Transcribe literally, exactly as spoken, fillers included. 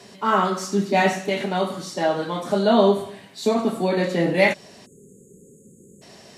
Angst doet juist het tegenovergestelde. Want geloof zorgt ervoor dat je recht